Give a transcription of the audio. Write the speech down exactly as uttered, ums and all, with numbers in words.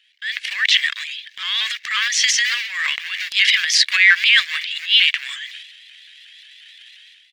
Unfortunately, all the promises in the world wouldn't give him a square meal when he needed one.